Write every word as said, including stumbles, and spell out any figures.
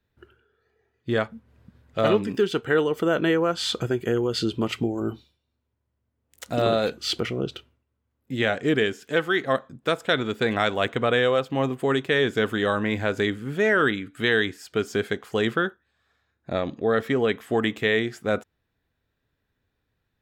Yeah. Um, I don't think there's a parallel for that in A O S. I think A O S is much more uh, specialized. Yeah, it is. Every ar- That's kind of the thing I like about A O S more than forty K, is every army has a very, very specific flavor. Um, where I feel like forty K, that's